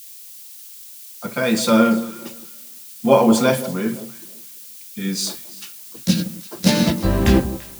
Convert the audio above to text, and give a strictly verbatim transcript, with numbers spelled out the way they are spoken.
Okay, so what I was left with is